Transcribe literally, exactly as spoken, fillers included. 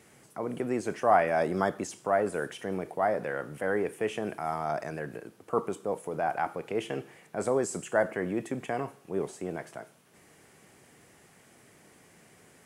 I would give these a try. Uh, you might be surprised they're extremely quiet. They're very efficient uh, and they're purpose-built for that application. As always, subscribe to our YouTube channel. We will see you next time.